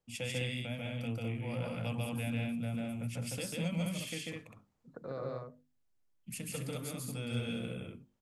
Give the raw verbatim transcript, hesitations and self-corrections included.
شايف فاهم انت هو ضرب فلان فلان شخصيات مهمة في الشركة. آه. مش انت بتقصد